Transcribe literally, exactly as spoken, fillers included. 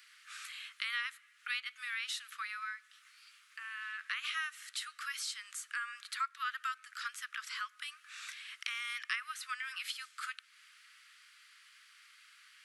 and I have great admiration for your work. Uh, I have two questions. Um, you talked a lot about the concept of helping, and I was wondering if you could